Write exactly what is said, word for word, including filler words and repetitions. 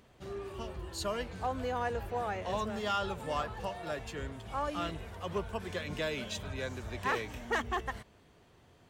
Pop, sorry? On the Isle of Wight. On well. the Isle of Wight, pop legend. Are you? And I will probably get engaged at the end of the gig.